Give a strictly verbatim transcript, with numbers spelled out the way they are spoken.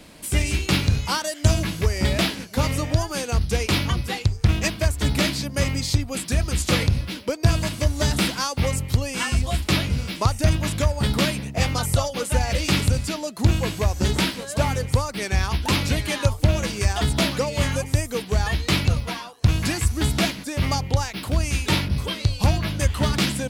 See, out of nowhere comes a woman I'm dating. I'm dating. Investigation, maybe she was demonstrating, but nevertheless I was pleased. I was pleased. My day was going great and my soul was at ease until a group of brothers started bugging out, drinking the forty ounce, going the nigga route, disrespecting my black queen, holding their crotches in